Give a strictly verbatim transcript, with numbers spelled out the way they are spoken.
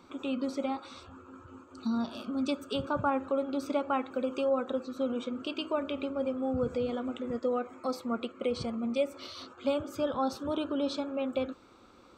T दुसऱ्या म्हणजेच एका पार्टकडून दुसऱ्या पार्टकडे ते वॉटरचं सोल्युशन किती क्वांटिटीमध्ये मूव्ह होतं याला म्हटलं जातं वॉट ऑस्मॉटिक प्रेशर. म्हणजेच flame cell osmo regulation maintain